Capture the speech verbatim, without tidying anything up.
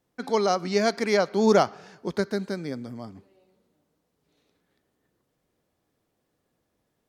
con la vieja criatura. ¿Usted está entendiendo, hermano?